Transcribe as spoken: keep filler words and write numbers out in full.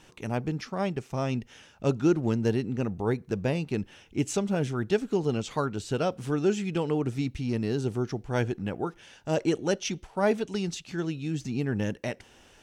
And I've been trying to find a good one that isn't going to break the bank. And it's sometimes very difficult and it's hard to set up. For those of you who don't know what a V P N is, a virtual private network, uh, it lets you privately and securely use the internet at